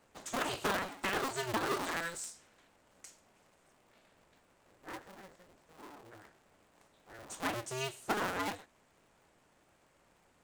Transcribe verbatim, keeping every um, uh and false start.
twenty-five thousand dollars. twenty-five